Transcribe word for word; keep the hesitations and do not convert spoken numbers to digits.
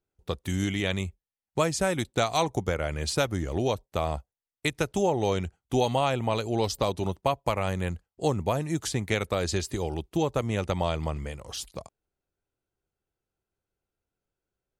tyyliäni vai säilyttää alkuperäinen sävy ja luottaa, että tuolloin tuo maailmalle ulostautunut papparainen on vain yksinkertaisesti ollut tuota mieltä maailman menosta.